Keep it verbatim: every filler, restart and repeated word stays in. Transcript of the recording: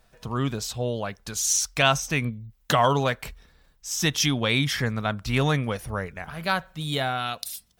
through this whole like disgusting garlic situation that I'm dealing with right now. I got the uh,